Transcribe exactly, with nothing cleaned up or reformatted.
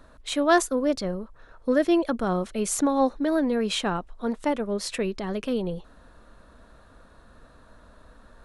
She was a widow, living above a small millinery shop on Federal Street, Allegheny.